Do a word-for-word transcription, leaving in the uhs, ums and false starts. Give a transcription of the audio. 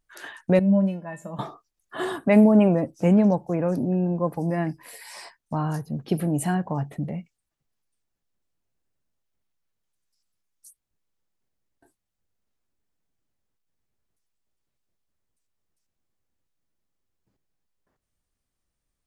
맥모닝 가서 맥모닝 메- 메뉴 먹고 이런 거 보면 와, 좀 기분 이상할 것 같은데.